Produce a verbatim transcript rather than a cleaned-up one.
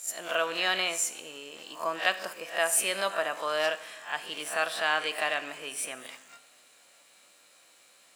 en reuniones y, y contactos que está haciendo para poder agilizar ya de cara al mes de diciembre.